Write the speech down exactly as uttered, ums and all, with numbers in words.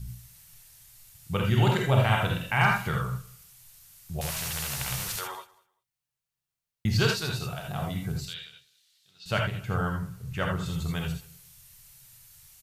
But if you look at what happened after Washington, there was resistance to that. Now, you could say that in the second term of Jefferson's administration,